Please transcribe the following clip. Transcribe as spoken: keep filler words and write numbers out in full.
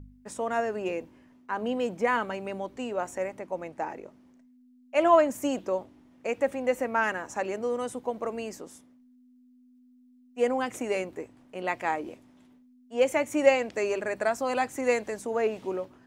persona de bien, a mí me llama y me motiva a hacer este comentario. El jovencito, este fin de semana, saliendo de uno de sus compromisos, tiene un accidente en la calle. Y ese accidente y el retraso del accidente en su vehículo